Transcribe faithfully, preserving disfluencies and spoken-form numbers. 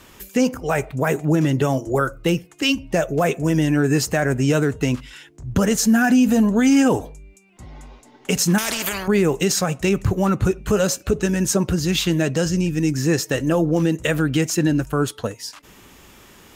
think like white women don't work. They think that white women are this, that, or the other thing, but it's not even real. It's not even real. It's like they put, want to put, put us, put them in some position that doesn't even exist, that no woman ever gets in in the first place.